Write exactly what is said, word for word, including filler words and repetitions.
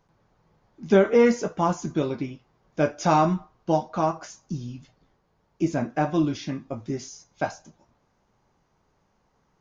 There is a possibility that Tom Bawcock's Eve is an evolution of this festival.